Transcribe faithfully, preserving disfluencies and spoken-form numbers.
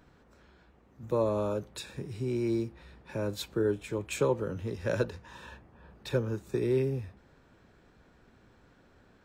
but he had spiritual children. He had Timothy,